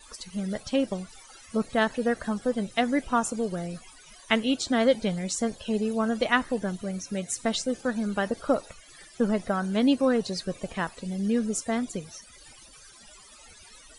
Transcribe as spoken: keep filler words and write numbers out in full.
to him at table, looked after their comfort in every possible way, and each night at dinner sent Katy one of the apple dumplings made specially for him by the cook, who had gone many voyages with the captain and knew his fancies.